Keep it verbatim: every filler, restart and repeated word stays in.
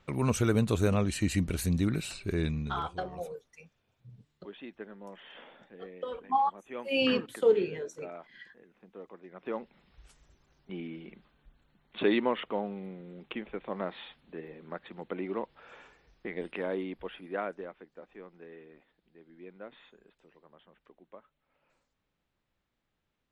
¿Algunos elementos de análisis imprescindibles en el ah, Pues sí, tenemos eh, la información sí, que tiene sí. la, el Centro de Coordinación y seguimos con quince zonas de máximo peligro en el que hay posibilidad de afectación de, de viviendas. Esto es lo que más nos preocupa.